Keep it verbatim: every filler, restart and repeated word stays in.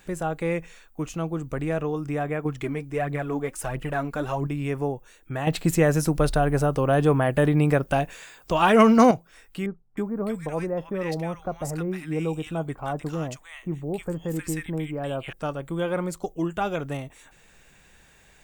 वापस आके कुछ ना कुछ बढ़िया रोल दिया गया, कुछ गिमिक दिया गया, लोग एक्साइटेड, अंकल हाउडी ये वो। मैच किसी ऐसे सुपरस्टार के साथ हो रहा है जो मैटर ही नहीं करता है। तो आई डोंट नो कि क्योंकि रोहित बॉबी लैशली और ओमोस का पहले ही ये लोग इतना दिखा चुके हैं कि वो फिर से रिपीट नहीं किया जा सकता था, क्योंकि अगर हम इसको उल्टा कर दें